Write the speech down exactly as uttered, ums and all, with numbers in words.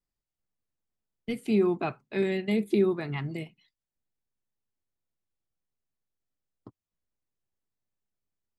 ได้ฟิลแบบเออได้ฟิลแบบนั้นเลย